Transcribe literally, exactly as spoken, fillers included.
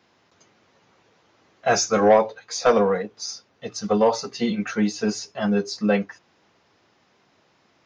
As the rod accelerates, its velocity increases and its length.